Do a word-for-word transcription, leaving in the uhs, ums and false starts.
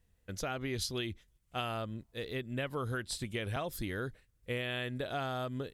It's obviously um, it never hurts to get healthier. And, um,